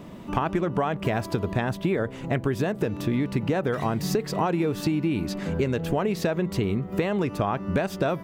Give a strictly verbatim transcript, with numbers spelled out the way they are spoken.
popular broadcasts of the past year and present them to you together on six audio C Ds in the twenty seventeen Family Talk Best of